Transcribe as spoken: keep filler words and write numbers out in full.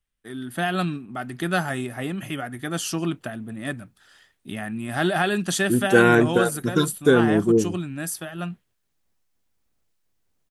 فعلا بعد كده هي... هيمحي بعد كده الشغل بتاع البني ادم. يعني هل هل انت شايف انت فعلا ان انت هو الذكاء فتحت الاصطناعي هياخد موضوع. شغل الناس فعلا؟